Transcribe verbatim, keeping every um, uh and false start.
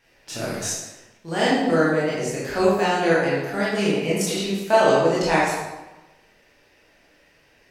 Tax. Len Berman is the co-founder and currently an Institute Fellow with the Tax